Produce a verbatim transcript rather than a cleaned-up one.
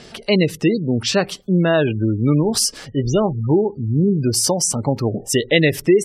N F T, donc chaque image de nounours, eh bien, vaut mille deux cent cinquante euros. C'est N F T,